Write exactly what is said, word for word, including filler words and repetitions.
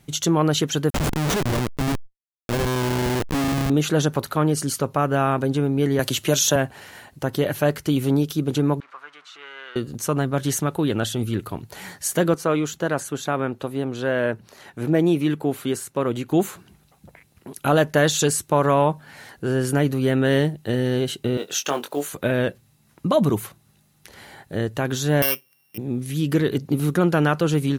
czym one się przede wszystkim żywią. Myślę, że pod koniec listopada będziemy mieli jakieś pierwsze takie efekty i wyniki. Będziemy mogli powiedzieć, co najbardziej smakuje naszym wilkom. Z tego, co już teraz słyszałem, to wiem, że w menu wilków jest sporo dzików, ale też sporo znajdujemy szczątków bobrów. Także wigr, wygląda na to, że wilki